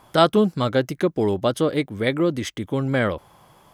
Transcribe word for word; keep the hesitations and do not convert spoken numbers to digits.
तातूंत म्हाका तिका पळोवपाचो एक वेगळो दिश्टिकोण मेळ्ळो.